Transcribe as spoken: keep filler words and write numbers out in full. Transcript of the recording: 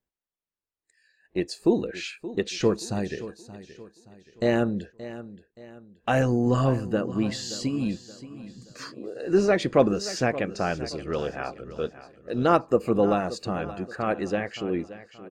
It's foolish, it's short-sighted. And I love that we see, this is actually probably the second time this has really happened, but not the for the last time. Ducat is actually